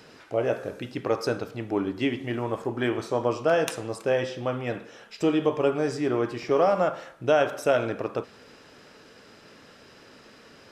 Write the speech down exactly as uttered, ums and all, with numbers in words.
Порядка пяти процентов, не более. девять миллионов рублей высвобождается в настоящий момент. Что-либо прогнозировать еще рано. Да, официальный протокол.